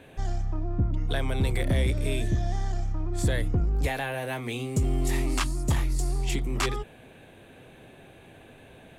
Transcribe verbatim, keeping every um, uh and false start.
Like my nigga A E say, yeah, that I mean. Taste, taste. She can get it.